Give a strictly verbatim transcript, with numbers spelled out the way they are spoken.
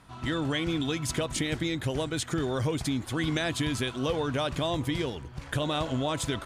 Your reigning Leagues Cup champion Columbus Crew are hosting three matches at Lower dot com Field. Come out and watch the